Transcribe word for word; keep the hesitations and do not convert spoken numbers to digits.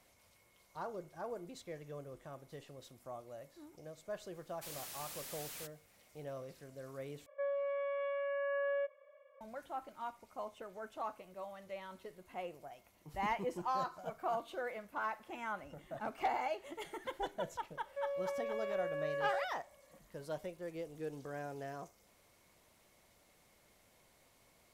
I would I wouldn't be scared to go into a competition with some frog legs. Mm-hmm. You know, especially if we're talking about aquaculture. You know, if they're, they're raised. When we're talking aquaculture, we're talking going down to the Pay Lake. That is aquaculture in Pike County. Okay. That's good. Let's take a look at our tomatoes. All right. Because I think they're getting good and brown now.